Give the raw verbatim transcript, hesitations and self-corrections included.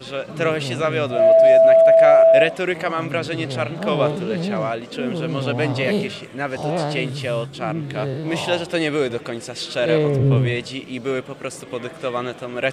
Że trochę się zawiodłem, bo tu jednak taka retoryka, mam wrażenie, Czarnkowa tu leciała. Liczyłem, że może będzie jakieś nawet odcięcie od Czarnka. Myślę, że to nie były do końca szczere odpowiedzi i były po prostu podyktowane tą